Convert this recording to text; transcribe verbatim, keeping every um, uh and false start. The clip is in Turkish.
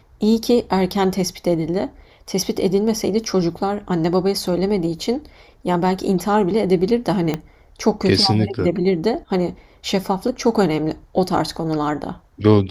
İyi ki erken tespit edildi. Tespit edilmeseydi çocuklar anne babaya söylemediği için yani belki intihar bile edebilirdi hani. Çok kötü yerlere Kesinlikle. gidebilirdi. Hani şeffaflık çok önemli o tarz konularda. Doğru.